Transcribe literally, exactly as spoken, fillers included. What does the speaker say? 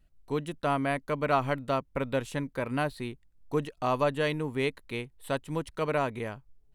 ਕੁਝ ਤਾਂ ਮੈਂ ਘਬਰਾਹਟ ਦਾ ਪ੍ਰਦਰਸ਼ਨ ਕਰਨਾ ਸੀ, ਕੁਝ ਆਵਾਜਾਈ ਨੂੰ ਵੇਖ ਕੇ ਸੱਚਮੁੱਚ ਘਬਰਾ ਗਿਆ.